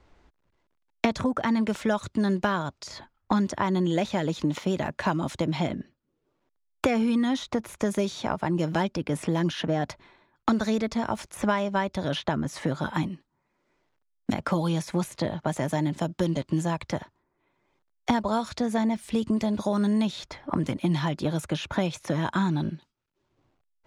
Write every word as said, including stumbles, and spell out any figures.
Er trug einen geflochtenen Bart und einen lächerlichen Federkamm auf dem Helm. Der Hühne stützte sich auf ein gewaltiges Langschwert und redete auf zwei weitere Stammesführer ein. Mercurius wusste, was er seinen Verbündeten sagte. Er brauchte seine fliegenden Drohnen nicht, um den Inhalt ihres Gesprächs zu erahnen.